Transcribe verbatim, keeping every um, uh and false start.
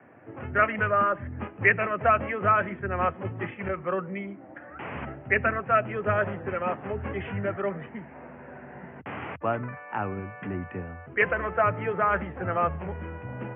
Zdravíme vás, dvacátého pátého září se na vás moc těšíme v Rodný. dvacátého pátého září se na vás moc těšíme v Rodný. One hour later. dvacátého pátého září se na vás moc...